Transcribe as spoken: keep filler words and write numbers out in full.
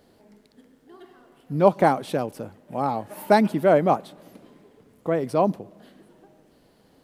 Knockout shelter. Wow. Thank you very much. Great example.